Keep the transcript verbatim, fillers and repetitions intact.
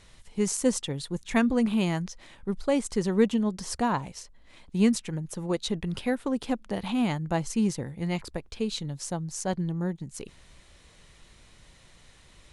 His sisters, with trembling hands, replaced his original disguise, the instruments of which had been carefully kept at hand by Caesar in expectation of some sudden emergency.